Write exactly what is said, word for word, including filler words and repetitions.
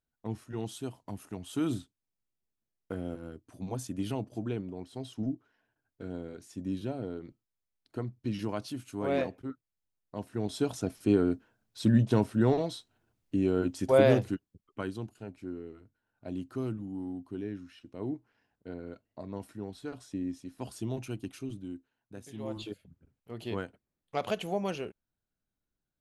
influenceur, influenceuse, euh, pour moi, c'est déjà un problème dans le sens où euh, c'est déjà euh, comme péjoratif, tu vois. Il y a un Ouais, peu influenceur, ça fait euh, celui qui influence. Et euh, tu sais très bien ouais, que, par exemple, rien que euh, à l'école ou au collège ou je sais pas où, euh, un influenceur, c'est c'est forcément, tu vois, quelque chose de d'assez péjoratif. mauvais. Ok. Ouais. Après, tu vois, moi, je,